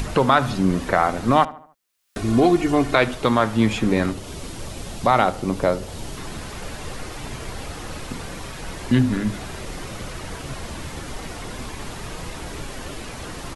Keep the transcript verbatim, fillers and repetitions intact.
tomar vinho, cara. Nossa, morro de vontade de tomar vinho chileno. Barato, no caso. Uhum.